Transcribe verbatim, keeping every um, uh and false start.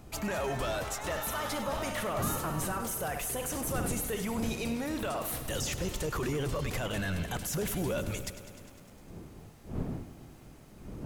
Erobert. Der zweite Bobbycross am Samstag, sechsundzwanzigsten Juni in Mühldorf. Das spektakuläre Bobbycar-Rennen ab zwölf Uhr mit